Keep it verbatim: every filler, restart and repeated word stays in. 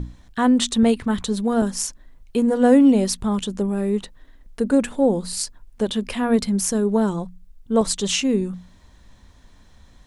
And to make matters worse, in the loneliest part of the road, the good horse that had carried him so well lost a shoe.